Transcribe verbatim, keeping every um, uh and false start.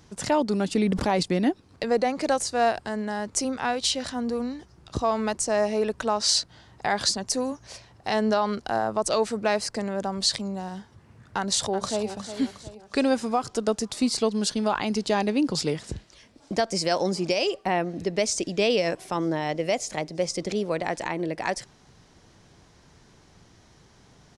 het geld doen als jullie de prijs winnen? We denken dat we een uh, teamuitje gaan doen. Gewoon met de hele klas ergens naartoe. En dan uh, wat overblijft kunnen we dan misschien uh, aan de school aan de geven. School geven. Kunnen we verwachten dat dit fietslot misschien wel eind dit jaar in de winkels ligt? Dat is wel ons idee. Um, de beste ideeën van uh, de wedstrijd, de beste drie, worden uiteindelijk uitgevoerd.